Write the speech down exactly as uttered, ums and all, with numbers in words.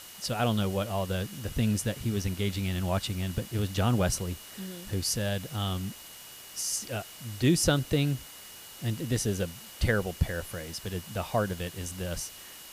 so I don't know what all the, the things that he was engaging in and watching in, but it was John Wesley mm-hmm. who said, um, uh, do something, and this is a terrible paraphrase, but it, the heart of it is this,